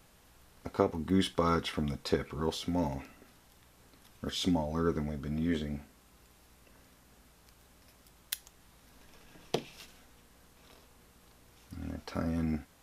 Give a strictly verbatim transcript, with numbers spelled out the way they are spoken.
a couple goose buds from the tip, real small, or smaller than we've been using. I'm going to tie in